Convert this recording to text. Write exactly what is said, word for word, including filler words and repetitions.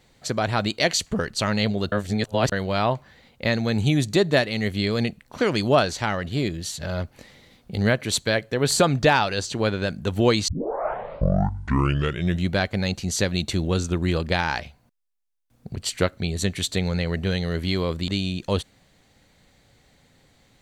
talks about how the experts aren't able to everything get lost very well. And when Hughes did that interview, and it clearly was Howard Hughes, uh, in retrospect, there was some doubt as to whether the, the voice during that interview back in nineteen seventy-two was the real guy, which struck me as interesting when they were doing a review of the, the